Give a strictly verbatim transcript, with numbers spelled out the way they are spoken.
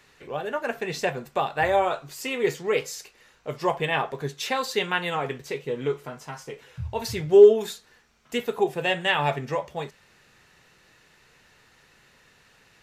Right, they're not going to finish seventh, but they are at serious risk of dropping out because Chelsea and Man United in particular look fantastic. Obviously, Wolves, difficult for them now having dropped points.